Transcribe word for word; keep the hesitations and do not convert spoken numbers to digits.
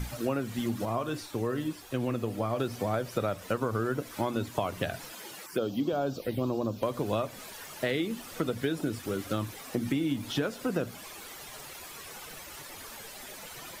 one of the wildest stories and one of the wildest lives that I've ever heard on this podcast. So you guys are going to want to buckle up, A, for the business wisdom, and B, just for the